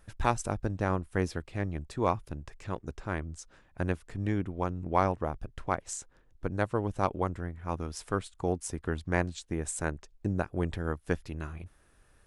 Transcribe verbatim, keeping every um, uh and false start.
I've passed up and down Fraser Canyon too often to count the times, and have canoed one wild rapid twice, but never without wondering how those first gold seekers managed the ascent in that winter of fifty-nine.